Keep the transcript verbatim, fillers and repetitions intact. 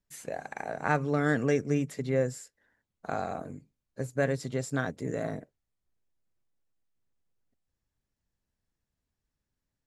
I've learned lately to just, um, it's better to just not do that.